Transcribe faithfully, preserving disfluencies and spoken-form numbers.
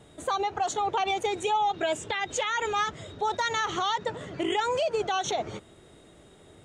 સામે પ્રશ્ન ઉઠાવ્યા છે, જેઓ ભ્રષ્ટાચારમાં પોતાના હાથ રંગી દીધા છે।